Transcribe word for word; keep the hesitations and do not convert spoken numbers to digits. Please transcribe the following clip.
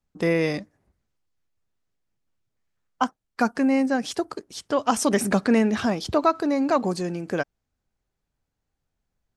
で、あ、学年じゃ、一く、一、あ、そうです。学年で、はい。一学年がごじゅうにんくらい。